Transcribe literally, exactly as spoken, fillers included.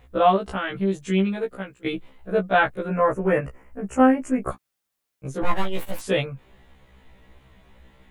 but all the time he was dreaming of the country at the back of the north wind and trying to recall things that we used to sing.